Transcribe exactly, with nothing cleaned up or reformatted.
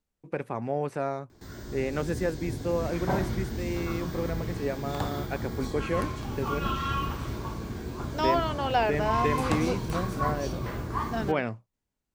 súper famosa. Eh, no sé si has visto, ¿alguna vez viste un programa que se llama Acapulco Shore? ¿Te suena? De, No, M- no, no, la de, M- verdad, de muy, muy- M T V, ¿no? Nada de eso. no, no. Bueno.